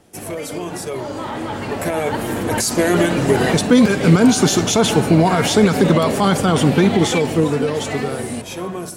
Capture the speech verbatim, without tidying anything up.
It's the first one, so we're kind of experimenting with it. It's been immensely successful from what I've seen. I think about five thousand people or so through the doors today. Showmaster